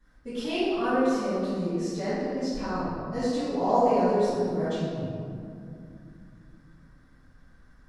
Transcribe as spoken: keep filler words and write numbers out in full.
The king honors him to the extent of his power, as do all the others ungrudgingly.